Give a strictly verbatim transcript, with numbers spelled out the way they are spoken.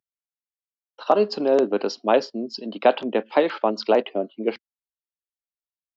Traditionell wird es meistens in die Gattung der Pfeilschwanz-Gleithörnchen gesteckt.